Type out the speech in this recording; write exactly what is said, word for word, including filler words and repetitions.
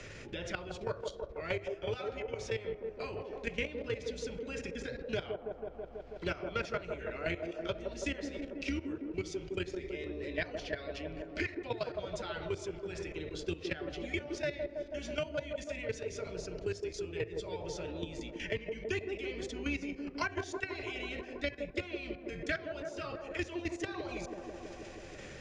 That's how this works, all right? A lot of people are saying, oh, the gameplay is too simplistic. Is that? No, no, I'm not trying to hear it, all right? I mean, seriously, Cubert was simplistic, and, and that was challenging. Pitfall at one time was simplistic, and it was still challenging. You get what I'm saying? There's no way you can sit here and say something is simplistic so that it's all of a sudden easy. And if you think the game is too easy, understand, idiot, that the game, the demo itself, is only sound easy.